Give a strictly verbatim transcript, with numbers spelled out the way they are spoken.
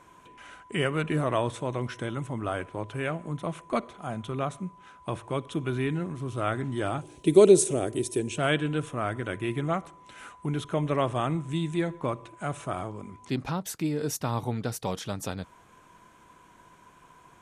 Er wird die Herausforderung stellen, vom Leitwort her, uns auf Gott einzulassen, auf Gott zu besinnen und zu sagen, ja, die Gottesfrage ist die entscheidende Frage der Gegenwart und es kommt darauf an, wie wir Gott erfahren. Dem Papst gehe es darum, dass Deutschland seine